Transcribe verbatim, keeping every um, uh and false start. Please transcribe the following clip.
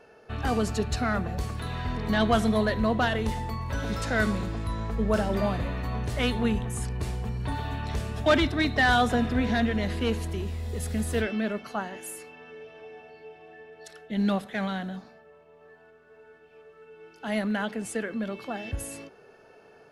I was determined, and I wasn't gonna let nobody deter me with what I wanted. Eight weeks. forty-three thousand three hundred fifty is considered middle class in North Carolina. I am now considered middle class.